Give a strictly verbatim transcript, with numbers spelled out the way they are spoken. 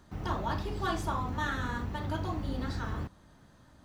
แต่ว่าที่พลอยซ้อมมามันก็ตรงนี้นะคะ